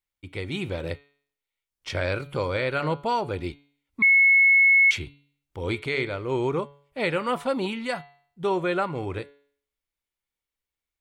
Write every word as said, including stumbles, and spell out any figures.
di che vivere. Certo erano poveri, ma ricci, poiché la loro era una famiglia dove l'amore